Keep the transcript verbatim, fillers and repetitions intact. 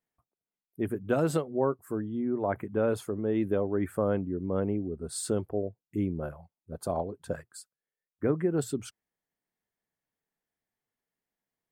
If it doesn't work for you like it does for me, they'll refund your money with a simple email. That's all it takes. Go get a subscription.